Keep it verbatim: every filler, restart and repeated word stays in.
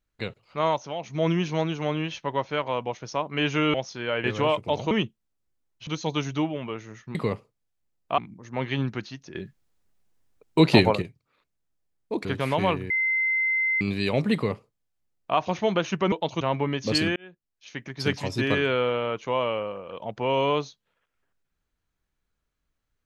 Ok. Non, c'est bon, je m'ennuie, je m'ennuie, je m'ennuie, je sais pas quoi faire, euh, bon, je fais ça. Mais je, bon, c'est, Et et tu ouais, je vois, entre comprends. oui, j'ai deux séances de judo, bon, bah, je, je, Et quoi? ah, je m'en grille une petite et, Ok, enfin, voilà. ok. Ok, tu Quelqu'un de normal. fais une vie remplie, quoi. Ah, franchement, bah, je suis pas entre, j'ai un beau Bah, c'est le, métier, je fais quelques c'est le activités, principal. euh, tu vois, euh, en pause.